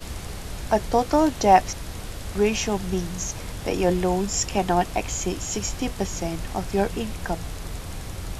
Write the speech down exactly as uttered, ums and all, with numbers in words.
A total debt ratio means that your loans cannot exceed sixty percent of your income.